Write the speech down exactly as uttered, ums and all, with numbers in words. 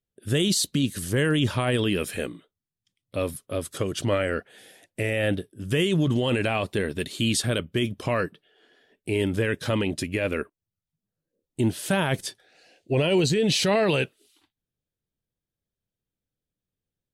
they speak very highly of him, of, of Coach Meyer, and they would want it out there that he's had a big part in their coming together. In fact, when I was in Charlotte,